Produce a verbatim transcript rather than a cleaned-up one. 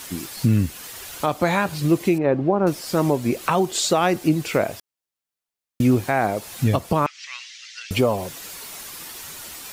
piece. Mm. Uh, perhaps looking at what are some of the outside interests you have yeah. apart from the job.